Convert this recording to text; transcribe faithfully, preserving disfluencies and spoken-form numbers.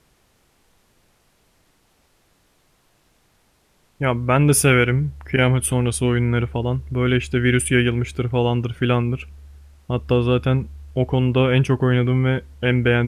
Ya ben de severim kıyamet sonrası oyunları falan. Böyle işte virüs yayılmıştır falandır filandır. Hatta zaten o konuda en çok oynadığım ve en beğendiğim